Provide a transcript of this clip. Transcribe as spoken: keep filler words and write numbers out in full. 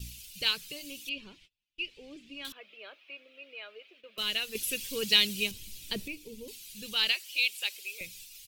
Doctor ਨੇ ਕਿਹਾ ਕਿ ਉਸ ਦੀਆਂ ਹੱਡੀਆਂ ਤਿੰਨ ਮਹੀਨਿਆਂ ਵਿੱਚ ਦੁਬਾਰਾ ਵਿਕਸਿਤ ਹੋ ਜਾਣਗੀਆਂ ਅਤੇ ਉਹ ਦੁਬਾਰਾ ਖੇਡ ਸਕਦੀ ਹੈ।